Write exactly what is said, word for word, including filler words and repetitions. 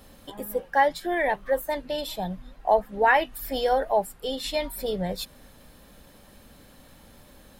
It is a cultural representation of white fear of Asian females.